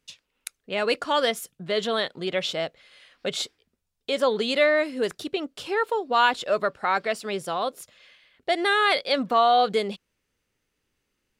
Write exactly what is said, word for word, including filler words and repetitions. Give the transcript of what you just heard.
Yeah, we call this vigilant leadership, which is a leader who is keeping careful watch over progress and results, but not involved in